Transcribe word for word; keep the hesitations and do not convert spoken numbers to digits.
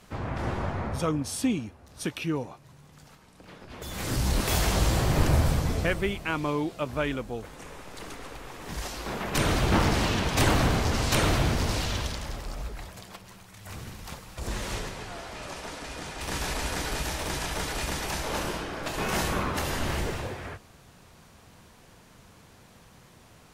Zone C secure. Heavy ammo available.